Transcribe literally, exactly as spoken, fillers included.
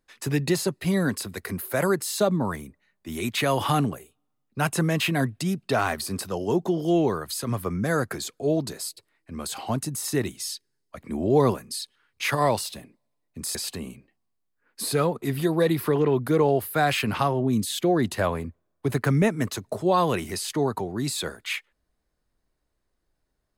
to the disappearance of the Confederate submarine, the H L Hunley, not to mention our deep dives into the local lore of some of America's oldest and most haunted cities, like New Orleans, Charleston, and Sistine. So, if you're ready for a little good old-fashioned Halloween storytelling with a commitment to quality historical research,